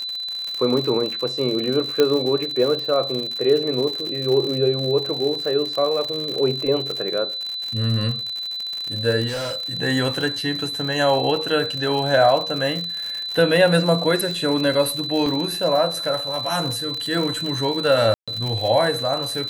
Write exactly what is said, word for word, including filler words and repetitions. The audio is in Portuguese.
foi muito ruim. Tipo assim, o Liverpool fez um gol de pênalti, sei lá, com três minutos, e aí o outro gol saiu só lá com oitenta, tá ligado? Uhum. E daí, a, e daí outra Champions também, a outra que deu o Real também. Também a mesma coisa, tinha o negócio do Borussia lá, dos caras falavam, ah, não sei o que, o último jogo da, do Royce lá, não sei o